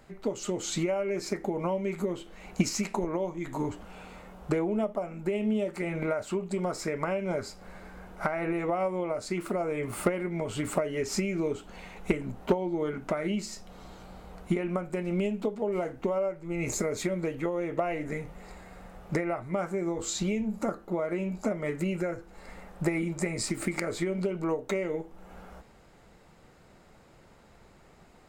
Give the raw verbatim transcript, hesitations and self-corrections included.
sociales, económicos y psicológicos de una pandemia que en las últimas semanas ha elevado la cifra de enfermos y fallecidos en todo el país, y el mantenimiento por la actual administración de Joe Biden de las más de doscientas cuarenta medidas de intensificación del bloqueo